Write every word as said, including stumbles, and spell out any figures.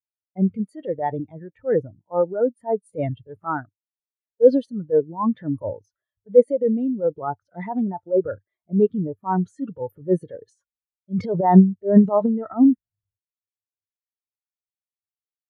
and considered adding agritourism or a roadside stand to their farm. Those are some of their long-term goals, but they say their main roadblocks are having enough labor and making their farm suitable for visitors. Until then, they're involving their own